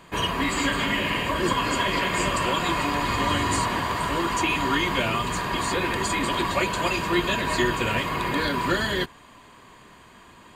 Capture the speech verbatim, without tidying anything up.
twenty-four points, fourteen rebounds. You said it, A C. He's only played twenty-three minutes here tonight. Yeah, very